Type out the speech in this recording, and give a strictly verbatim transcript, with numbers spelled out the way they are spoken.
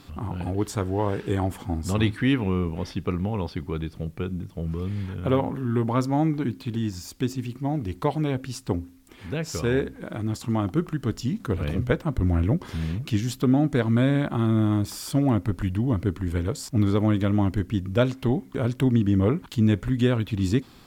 en ouais. Haute-Savoie et en France. Dans les cuivres, euh, principalement, alors c'est quoi? Des trompettes, des trombones des... Alors, le brass band utilise spécifiquement des cornets à piston. D'accord. C'est un instrument un peu plus petit que la ouais. trompette, un peu moins long, mmh. qui justement permet un son un peu plus doux, un peu plus véloce. Nous avons également un pupitre d'alto, alto mi bémol, qui n'est plus guère utilisé.